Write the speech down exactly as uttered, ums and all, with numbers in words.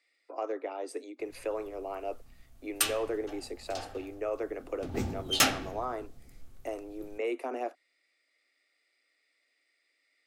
other guys that you can fill in your lineup. You know they're going to be successful. You know they're going to put up big numbers down the line. And you may kind of have